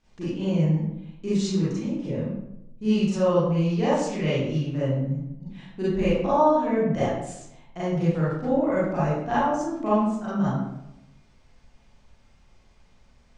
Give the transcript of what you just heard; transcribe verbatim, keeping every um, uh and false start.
the inn if she would take him. He told me yesterday even would pay all her debts and give her four or five thousand francs a month.